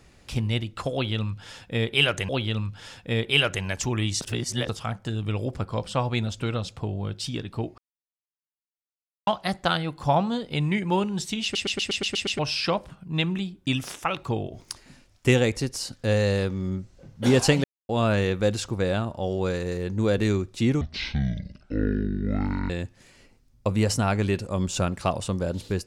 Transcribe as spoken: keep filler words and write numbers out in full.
Kinetic Core-hjelm, øh, eller den Core-hjelm, øh, eller den naturligvis betragtede Velropa Cup, så hop ind og støt os på uh, tier punktum d k. Og at der er jo kommet en ny månedens t-shirt og shop, nemlig Il Falco. Det er rigtigt. Uh, vi har tænkt over, uh, hvad det skulle være, og uh, nu er det jo Giro. Uh, og vi har snakket lidt om Søren Kragh som verdens bedste